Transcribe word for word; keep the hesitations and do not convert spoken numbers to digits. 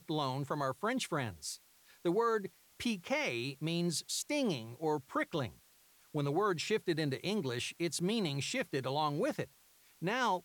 loan from our French friends. The word piquer means stinging or prickling. When the word shifted into English, its meaning shifted along with it. Now,